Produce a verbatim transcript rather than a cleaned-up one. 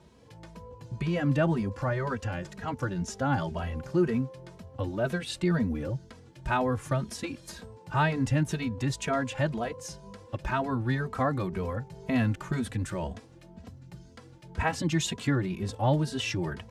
B M W prioritized comfort and style by including a leather steering wheel, power front seats, high-intensity discharge headlights, a power rear cargo door, and cruise control. Passenger security is always assured